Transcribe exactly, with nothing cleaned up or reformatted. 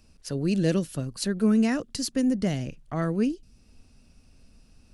So we little folks are going out to spend the day, are we?